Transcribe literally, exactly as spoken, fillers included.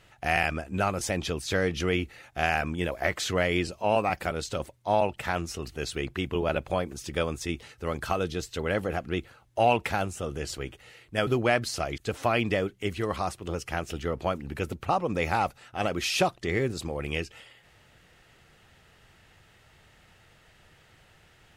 um, non-essential surgery, um, you know, x-rays, all that kind of stuff, all cancelled this week. People who had appointments to go and see their oncologists or whatever it happened to be, all cancelled this week. Now, the website to find out if your hospital has cancelled your appointment, because the problem they have, and I was shocked to hear this morning, is